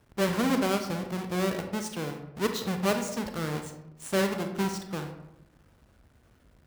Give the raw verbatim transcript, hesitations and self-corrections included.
They hung about him an air of mystery, which in Protestant eyes served a priestcraft.